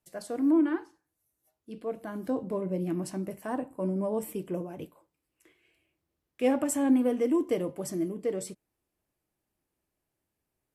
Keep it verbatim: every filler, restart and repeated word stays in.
estas hormonas y por tanto volveríamos a empezar con un nuevo ciclo ovárico. ¿Qué va a pasar a nivel del útero? Pues en el útero sí